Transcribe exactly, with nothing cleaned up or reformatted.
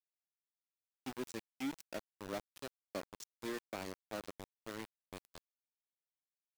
He was accused of corruption but was cleared by a parliamentary commission.